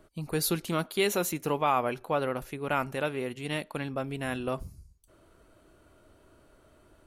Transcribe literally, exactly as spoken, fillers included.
In quest'ultima chiesa si trovava il quadro raffigurante la Vergine con il Bambinello.